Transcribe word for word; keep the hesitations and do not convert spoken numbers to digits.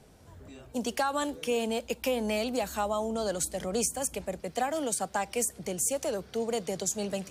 Indicaban que en, que en él viajaba uno de los terroristas que perpetraron los ataques del siete de octubre de dos mil veinte.